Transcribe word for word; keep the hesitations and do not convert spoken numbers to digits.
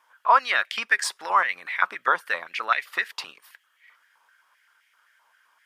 Anya, keep exploring, and happy birthday on July fifteenth.